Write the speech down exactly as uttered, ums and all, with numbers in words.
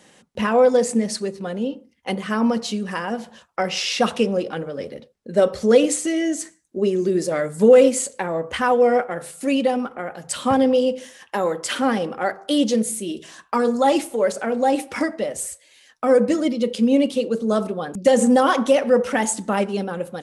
Powerlessness with money and how much you have are shockingly unrelated. The places we lose our voice, our power, our freedom, our autonomy, our time, our agency, our life force, our life purpose, our ability to communicate with loved ones does not get repressed by the amount of money.